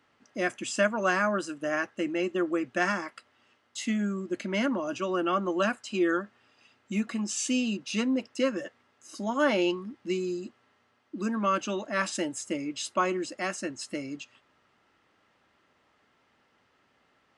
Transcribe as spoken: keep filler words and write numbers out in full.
after several hours of that, they made their way back to the command module, and on the left here, you can see Jim McDivitt flying the Lunar Module ascent stage, Spider's ascent stage.